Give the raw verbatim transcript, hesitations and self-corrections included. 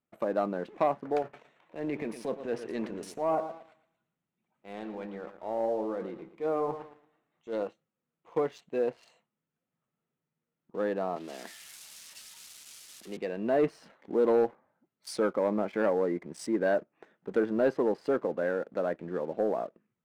fight on there as possible. Then you can slip this into the slot, and when you're all ready to go, just push this right on there. And you get a nice little circle. I'm not sure how well you can see that, but there's a nice little circle there that I can drill the hole out.